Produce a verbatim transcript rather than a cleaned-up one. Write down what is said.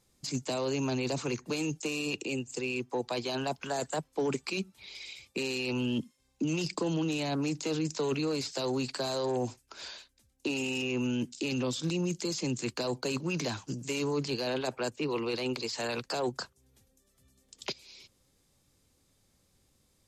visitado de manera frecuente entre Popayán, La Plata, porque eh, mi comunidad, mi territorio está ubicado eh, en los límites entre Cauca y Huila. Debo llegar a La Plata y volver a ingresar al Cauca.